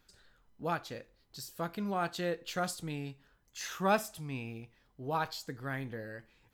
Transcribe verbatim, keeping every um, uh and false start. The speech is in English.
watch it. Just fucking watch it. Trust me. Trust me. Watch The Grinder.